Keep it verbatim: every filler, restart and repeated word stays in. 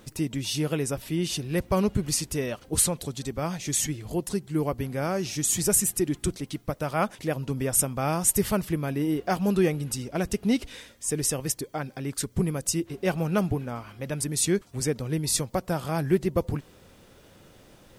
De gérer les affiches, les panneaux publicitaires. Au centre du débat, je suis Rodrigue Leroy Benga, je suis assisté de toute l'équipe Patara, Claire Ndombea Samba, Stéphane Flemalé et Armando Yanguindi. À la technique, c'est le service de Anne-Alex Pounemati et Hermon Nambona. Mesdames et messieurs, vous êtes dans l'émission Patara, le débat politique.